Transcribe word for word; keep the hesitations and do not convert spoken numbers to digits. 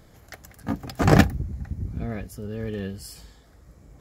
Alright, so there it is.